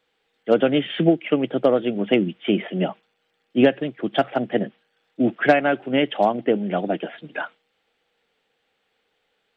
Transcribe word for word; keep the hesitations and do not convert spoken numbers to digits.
여전히 십오 킬로미터 떨어진 곳에 위치해 있으며 이 같은 교착 상태는 우크라이나 군의 저항 때문이라고 밝혔습니다.